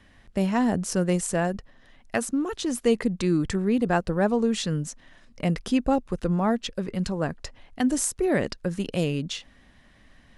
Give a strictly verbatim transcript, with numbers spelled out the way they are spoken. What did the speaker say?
They had, so they said, as much as they could do to read about the revolutions and keep up with the march of intellect and the spirit of the age.